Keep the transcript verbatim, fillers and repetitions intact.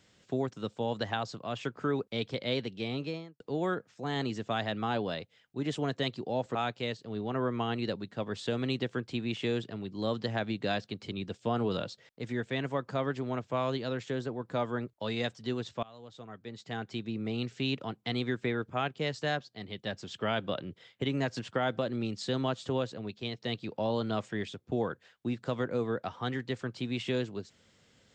Fourth of the fall of the House of Usher crew, a k a the Gang Gangs, or Flannies if I had my way. We just want to thank you all for the podcast, and we want to remind you that we cover so many different T V shows, and we'd love to have you guys continue the fun with us. If you're a fan of our coverage and want to follow the other shows that we're covering, all you have to do is follow us on our Bingetown T V main feed on any of your favorite podcast apps and hit that subscribe button. Hitting that subscribe button means so much to us, and we can't thank you all enough for your support. We've covered over one hundred different T V shows with